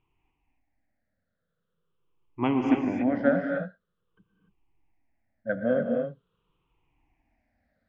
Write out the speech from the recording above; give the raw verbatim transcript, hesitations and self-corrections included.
Mas você fumou já? É bom?